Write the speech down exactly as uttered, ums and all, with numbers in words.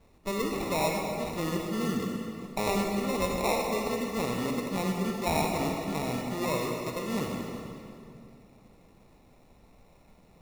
Police dogs service me, and let us all take it again when it comes in fast and time to road of a woman.